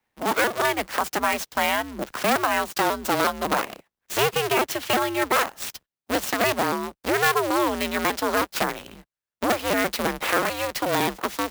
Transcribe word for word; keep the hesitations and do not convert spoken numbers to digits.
We'll outline a customized plan with clear milestones along the way, so you can get to feeling your best. With Cerebral, you're not alone in your mental health journey. We're here to empower you to live a